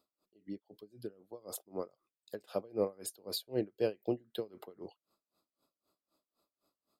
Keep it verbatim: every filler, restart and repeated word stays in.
Il lui est proposé de la voir à ce moment-là. Elle travaille dans la restauration et le père est conducteur de poids lourd.